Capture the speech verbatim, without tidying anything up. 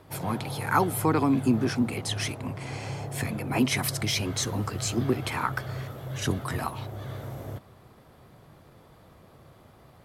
Freundliche Aufforderung, ihm ein bisschen Geld zu schicken. Für ein Gemeinschaftsgeschenk zu Onkels Jubeltag. Schon klar.